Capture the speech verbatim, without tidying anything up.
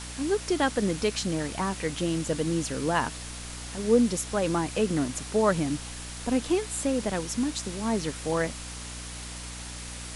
I looked it up in the dictionary after James Ebenezer left. I wouldn't display my ignorance afore him, but I can't say that I was much the wiser for it.